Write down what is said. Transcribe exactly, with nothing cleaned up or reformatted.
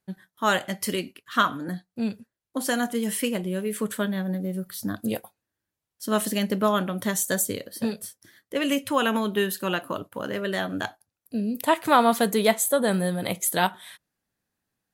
har en trygg hamn. Mm. Och sen att vi gör fel, det gör vi fortfarande även när vi är vuxna. Ja. Så varför ska inte barn, de testas ju. Så mm. det är väl ditt tålamod du ska hålla koll på, det är väl det enda. Mm. Tack mamma för att du gästade Nu Men Extra.